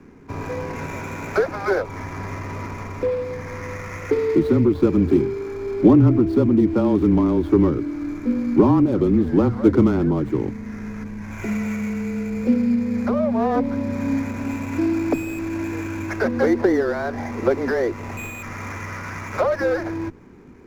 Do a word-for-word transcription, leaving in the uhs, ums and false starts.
This is it. December seventeenth, one hundred seventy thousand miles from Earth. Ron Evans left the command module. Hello, Mom. What do you see, Ron? Looking great. Okay.